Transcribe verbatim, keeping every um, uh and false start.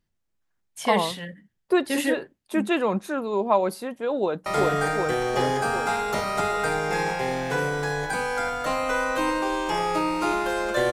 确哦，实，对，其就是实就嗯这种制度的话，我其实觉得我我我我我